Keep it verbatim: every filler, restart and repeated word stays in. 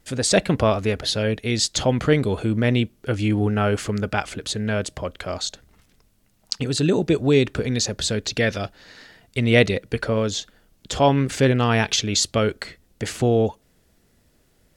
For the second part of the episode is Tom Pringle, who many of you will know from the Batflips and Nerds podcast. It was a little bit weird putting this episode together in the edit because Tom, Phil and I actually spoke before